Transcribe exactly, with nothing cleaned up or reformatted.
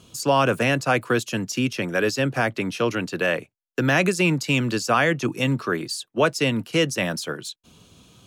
onslaught of anti-Christian teaching that is impacting children today, the magazine team desired to increase What's in Kids Answers.